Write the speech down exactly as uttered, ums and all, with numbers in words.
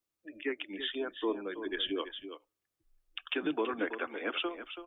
την οικιακινησία των υπηρεσιών. Και δεν μπορώ να εκταμιεύσω